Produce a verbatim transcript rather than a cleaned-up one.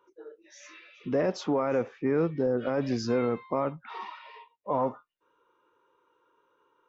That's why I feel that I deserve a part of